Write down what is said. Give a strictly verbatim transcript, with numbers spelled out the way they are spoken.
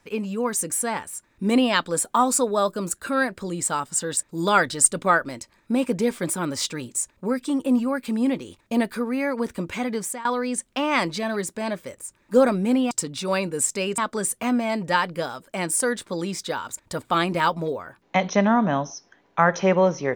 in your success. Minneapolis also welcomes current police officers' largest department. Make a difference on the streets, working in your community, in a career with competitive salaries and generous benefits. Go to Minneapolis to join the state's Minneapolis M N dot gov and search police jobs to find out more. At General Mills, our table is your